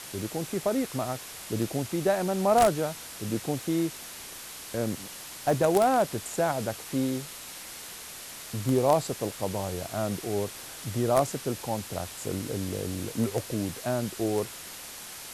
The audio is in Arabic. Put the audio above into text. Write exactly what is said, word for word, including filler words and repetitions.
بده يكون في فريق معك، بده يكون في دائما مراجع، بده يكون في أدوات تساعدك في دراسة القضايا and or دراسة الكونتراكتس العقود and or